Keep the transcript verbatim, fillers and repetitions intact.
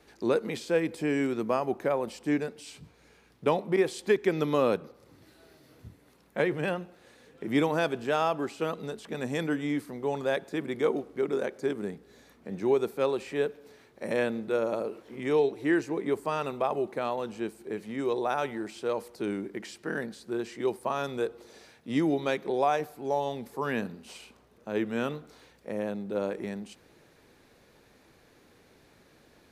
Let me say to the Bible college students, don't be a stick in the mud. Amen. If you don't have a job or something that's going to hinder you from going to the activity, go, go to the activity. Enjoy the fellowship. And uh, you'll, here's what you'll find in Bible college. If, if you allow yourself to experience this, you'll find that you will make lifelong friends. Amen. And uh, in